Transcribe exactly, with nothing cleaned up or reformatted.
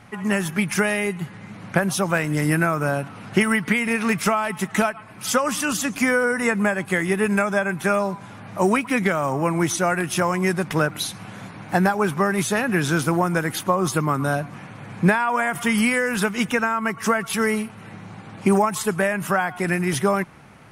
Biden has betrayed Pennsylvania. You know that. He repeatedly tried to cut Social Security and Medicare. You didn't know that until a week ago when we started showing you the clips. And that was Bernie Sanders is the one that exposed him on that. Now, after years of economic treachery, he wants to ban fracking, and he's going...